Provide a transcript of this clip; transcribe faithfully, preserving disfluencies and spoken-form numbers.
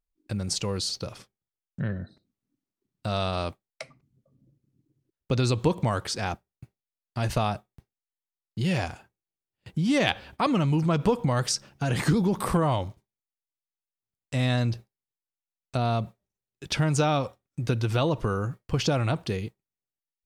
and then stores stuff. Mm. Uh, but there's a bookmarks app. I thought, yeah, yeah, I'm going to move my bookmarks out of Google Chrome. And uh, it turns out the developer pushed out an update